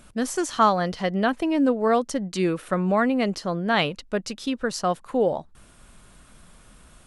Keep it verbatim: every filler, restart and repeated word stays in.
Missus Holland had nothing in the world to do from morning until night but to keep herself cool.